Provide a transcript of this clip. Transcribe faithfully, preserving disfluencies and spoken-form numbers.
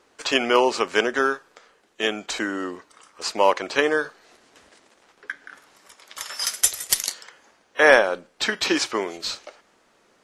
fifteen mils of vinegar into a small container. Add two teaspoons